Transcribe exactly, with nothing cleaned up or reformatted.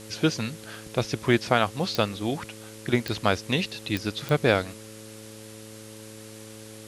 Wir wissen, dass die Polizei nach Mustern sucht, gelingt es meist nicht, diese zu verbergen.